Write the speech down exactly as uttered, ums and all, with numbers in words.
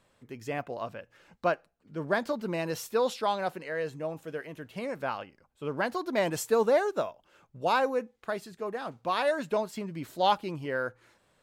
example of it. But the rental demand is still strong enough in areas known for their entertainment value. So the rental demand is still there, though. Why would prices go down? Buyers don't seem to be flocking here.